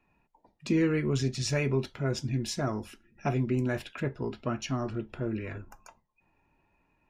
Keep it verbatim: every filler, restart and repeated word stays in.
Dury was a disabled person himself, having been left crippled by childhood polio.